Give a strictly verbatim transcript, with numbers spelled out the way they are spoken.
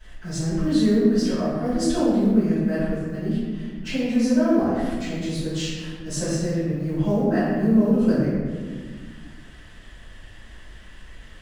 As I presume Mister Arkwright has told you, we have met with many changes in our life, changes which necessitated a new home and a new mode of living.